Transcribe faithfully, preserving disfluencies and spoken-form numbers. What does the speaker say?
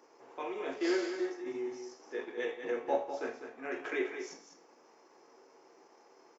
For me, my favorite place is the, the, the box ones, you know, the crates.